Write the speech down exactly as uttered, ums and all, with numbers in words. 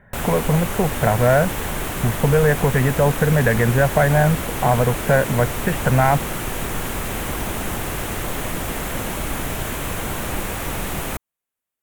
Školu ekonomickou v Praze, působil jako ředitel firmy Degenzia Finance a v roce dva tisíce čtrnáct